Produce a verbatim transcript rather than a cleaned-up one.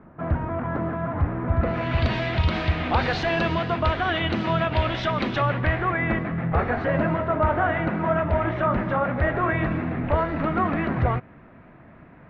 আকাশের মতো বাধাহীন মোরা মোর সঞ্চর বেদুইন, আকাশের মতো বাধাহীন মোরা মোর সঞ্চর বেদুইন, বন্ধু নহিত